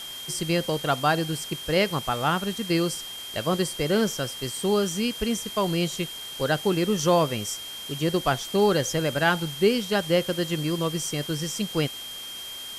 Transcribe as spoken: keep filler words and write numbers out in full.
Conhecimento ao trabalho dos que pregam a palavra de Deus, levando esperança às pessoas e, principalmente, por acolher os jovens. O Dia do Pastor é celebrado desde a década de mil novecentos e cinquenta.